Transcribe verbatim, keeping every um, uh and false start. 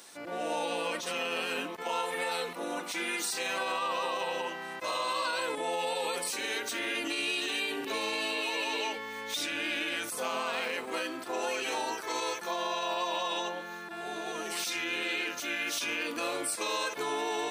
我真茫然不知晓，但我却知你引导，实在稳妥又可靠，不是只是能测度。